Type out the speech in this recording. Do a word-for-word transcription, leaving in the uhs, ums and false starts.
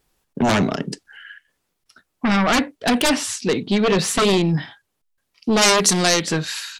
in my mind. Well, I, I guess, Luke, you would have seen loads and loads of